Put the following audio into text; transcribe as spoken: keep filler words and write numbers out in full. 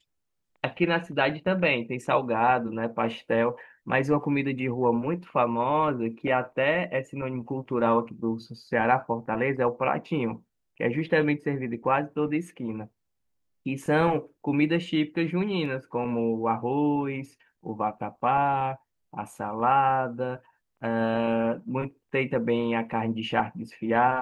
Aqui na cidade também tem salgado, né, pastel, mas uma comida de rua muito famosa, que até é sinônimo cultural aqui do Ceará, Fortaleza, é o pratinho, que é justamente servido em quase toda esquina. E são comidas típicas juninas, como o arroz, o vatapá, a salada, ah, muito, tem também a carne de charque desfiada.